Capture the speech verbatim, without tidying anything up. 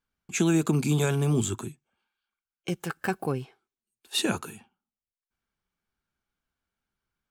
Человеком гениальной музыкой. Это какой? Всякой.